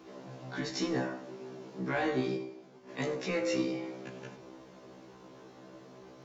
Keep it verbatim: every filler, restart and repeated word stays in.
Christina, Bradley, and Katie.